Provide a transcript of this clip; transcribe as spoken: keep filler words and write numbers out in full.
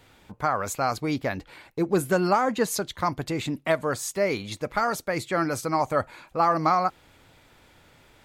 Paris last weekend. It was the largest such competition ever staged. The Paris-based journalist and author Lara Mala